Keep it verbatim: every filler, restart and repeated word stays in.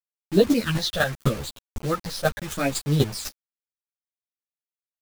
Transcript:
Let me understand first what the sacrifice means.